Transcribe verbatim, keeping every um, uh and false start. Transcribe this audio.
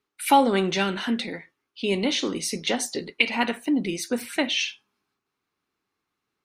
Following John Hunter, he initially suggested it had affinities with fish.